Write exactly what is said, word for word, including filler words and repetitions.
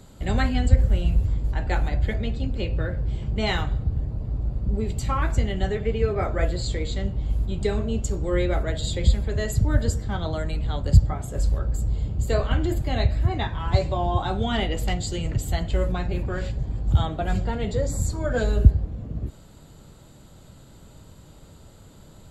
I know my hands are clean. I've got my printmaking paper. Now, we've talked in another video about registration. You don't need to worry about registration for this. We're just kind of learning how this process works. So I'm just gonna kind of eyeball. I want it essentially in the center of my paper, um, but I'm gonna just sort of